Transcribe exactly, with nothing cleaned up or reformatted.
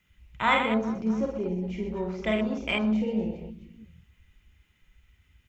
and as discipline through both studies and training.